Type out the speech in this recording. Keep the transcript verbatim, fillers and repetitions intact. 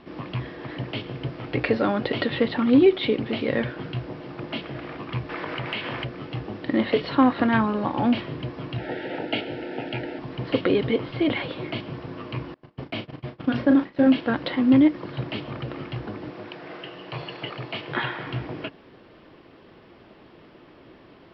because I want it to fit on a YouTube video. And if it's half an hour long, it'll be a bit silly. What's the night zone? About ten minutes.